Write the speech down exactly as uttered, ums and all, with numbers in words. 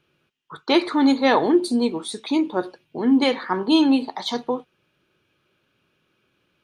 Бүтээгдэхүүнийхээ үнэ цэнийг өсгөхийн тулд үнэн дээр хамгийн их ач холбогдох